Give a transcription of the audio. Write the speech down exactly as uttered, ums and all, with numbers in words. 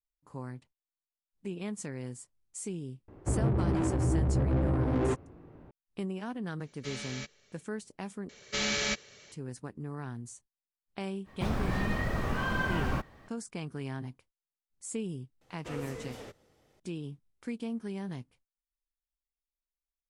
cord? The answer is C. Cell bodies of sensory neurons. In the autonomic division, the first efferent to is what neurons? A. Ganglionic. B. Postganglionic. C. Adrenergic. D. Preganglionic.